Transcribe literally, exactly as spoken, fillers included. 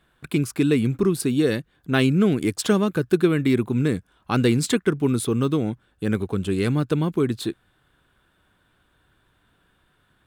Cooking ஸ்கில்ல improve செய்ய நான் இன்னும் எக்ஸ்ட்ராவா கத்துக்க வேண்டியிருக்கும்னு அந்த இன்ஸ்ட்ரக்டர் பொண்ணு சொன்னதும் எனக்கு கொஞ்சம் ஏமாத்தமா போயிடுச்சு.